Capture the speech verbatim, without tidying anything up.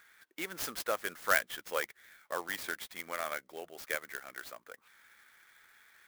Even some stuff in French. It's like our research team went on a global scavenger hunt or something.